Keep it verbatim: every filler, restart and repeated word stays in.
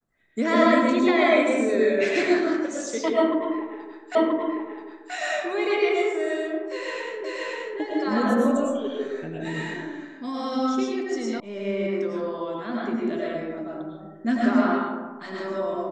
いやー、できないです。私。無理です。なんか、あの、難しいですかね。もう、キムチの、えっと、なんて言ったらいいのかな。なんか、あの、